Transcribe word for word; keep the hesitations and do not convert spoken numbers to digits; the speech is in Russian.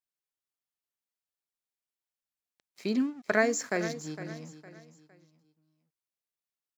фильм происхождение